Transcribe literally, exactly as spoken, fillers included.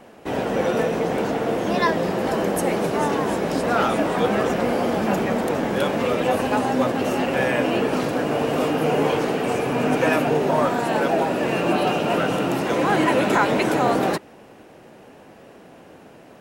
Oh, yeah, we can, because